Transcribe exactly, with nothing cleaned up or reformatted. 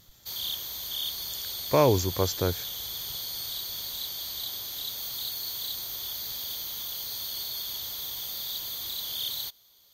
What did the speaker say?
Паузу поставь.